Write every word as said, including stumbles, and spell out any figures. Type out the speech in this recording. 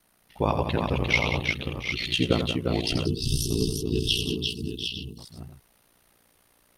Kła okiem do rożowych i chciwe płuca.